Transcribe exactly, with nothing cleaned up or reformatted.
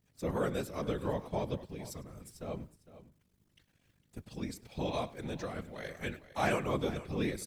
So her and this other girl call the police on us. So the police pull up in the driveway, and I don't know they're the police.